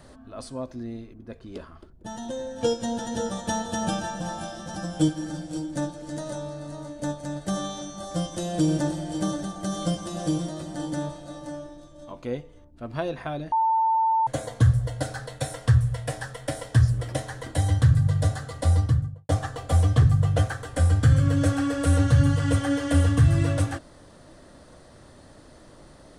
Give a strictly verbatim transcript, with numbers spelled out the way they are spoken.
الأصوات اللي بدك إياها. أوكي، فبهاي الحالة